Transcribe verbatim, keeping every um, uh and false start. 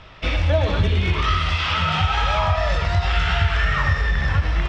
Philippines.